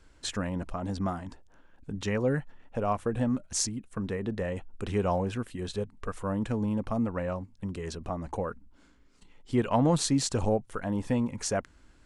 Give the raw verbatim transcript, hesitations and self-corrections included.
strain upon his mind. The jailer had offered him a seat from day to day, but he had always refused it, preferring to lean upon the rail and gaze upon the court. He had almost ceased to hope for anything except